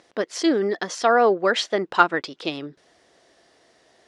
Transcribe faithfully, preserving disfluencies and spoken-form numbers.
But soon a sorrow worse than poverty came.